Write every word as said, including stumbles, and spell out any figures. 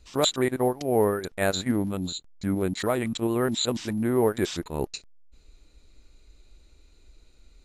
frustrated or bored, as humans do when trying to learn something new or difficult.